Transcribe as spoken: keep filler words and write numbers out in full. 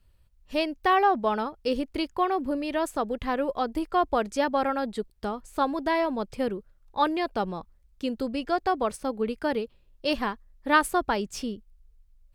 ହେନ୍ତାଳ ବଣ ଏହି ତ୍ରିକୋଣଭୂମିର ସବୁଠାରୁ ଅଧିକ ପର୍ଯ୍ୟାବରଣଯୁକ୍ତ ସମୁଦାୟ ମଧ୍ୟରୁ ଅନ୍ୟତମ, କିନ୍ତୁ ବିଗତ ବର୍ଷଗୁଡ଼ିକରେ ଏହା ହ୍ରାସ ପାଇଛି ।